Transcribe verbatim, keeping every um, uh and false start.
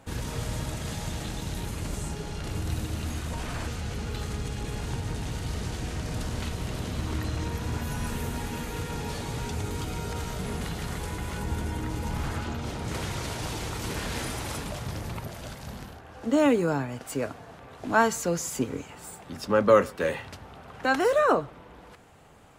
There you are, Ezio. Why so serious? It's my birthday. Davvero?